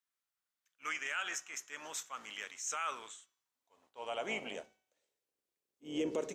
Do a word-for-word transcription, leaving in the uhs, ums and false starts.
Lo ideal es que estemos familiarizados con toda la Biblia. Y en particular,